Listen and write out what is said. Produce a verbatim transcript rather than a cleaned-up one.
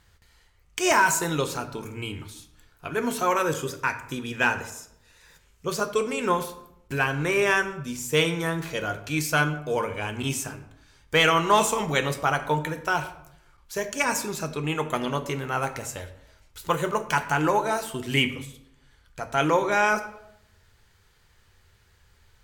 ¿Qué hacen los saturninos? Hablemos ahora de sus actividades. Los saturninos planean, diseñan, jerarquizan, organizan, pero no son buenos para concretar. O sea, ¿qué hace un saturnino cuando no tiene nada que hacer? Pues, por ejemplo, cataloga sus libros, cataloga